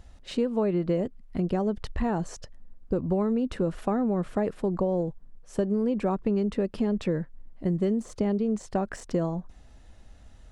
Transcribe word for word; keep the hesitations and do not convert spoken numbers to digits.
She avoided it and galloped past, but bore me to a far more frightful goal, suddenly dropping into a canter, and then standing stock still.